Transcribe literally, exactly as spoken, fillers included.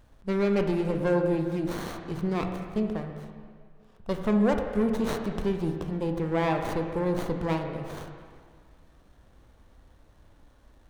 The remedy of vulgar youth is not to think of. But from what brutish stupidity can they derive so gross a blindness?